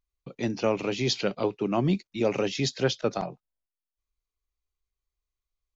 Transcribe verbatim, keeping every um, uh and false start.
entre el registre autonòmic i el registre estatal.